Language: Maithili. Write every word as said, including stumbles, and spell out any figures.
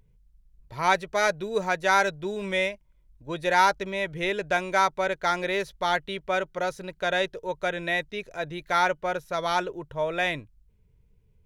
भाजपा दू हजार दूमे गुजरातमे भेल दङ्गा पर कांग्रेस पार्टी पर प्रश्न करैत ओकर नैतिक अधिकार पर सवाल उठओलनि।